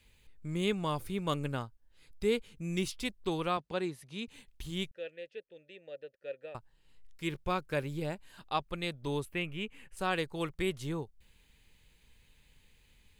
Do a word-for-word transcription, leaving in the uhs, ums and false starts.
में माफी मंग्गनां ते निश्चत तौरा पर इसगी ठीक करने च तुं'दी मदद करगा। कृपा करियै अपने दोस्तें गी साढ़े कोल भेजेओ।